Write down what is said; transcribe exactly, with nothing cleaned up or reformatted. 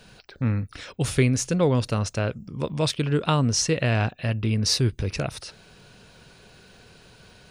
Mm. Och finns det någonstans där, vad, vad skulle du anse är, är din superkraft?